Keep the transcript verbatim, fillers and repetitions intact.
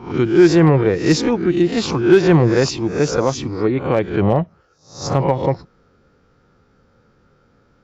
le deuxième onglet. Est-ce que vous pouvez cliquer sur le deuxième onglet, s'il vous plaît, savoir si vous voyez correctement. C'est important.